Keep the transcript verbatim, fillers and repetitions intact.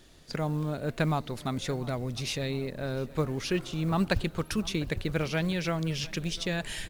Którą tematów nam się udało dzisiaj poruszyć i mam takie poczucie i takie wrażenie, że oni rzeczywiście